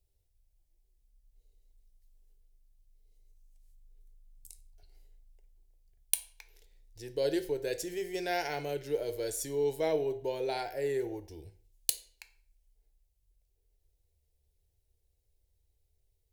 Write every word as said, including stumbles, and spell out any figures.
Dzigbɔɖi ƒo detsi vivi na amedzro eve siwo va wo gbɔ la eye woɖu.